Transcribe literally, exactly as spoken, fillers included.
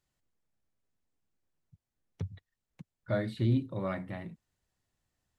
Ka- Şey olarak yani